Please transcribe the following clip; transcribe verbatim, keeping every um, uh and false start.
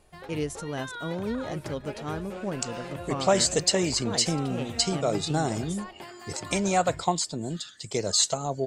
It is to last only until the time appointed of the Father. Replace the T's in Tim Tebow's name with any other consonant to get a Star Wars